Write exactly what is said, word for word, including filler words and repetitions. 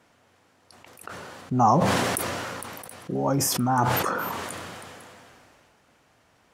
Now voice map.